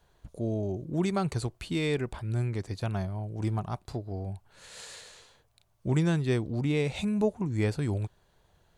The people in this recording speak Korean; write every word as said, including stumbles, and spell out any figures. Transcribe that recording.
우리만 계속 피해를 받는 게 되잖아요. 우리만 아프고. 우리는 이제 우리의 행복을 위해서 용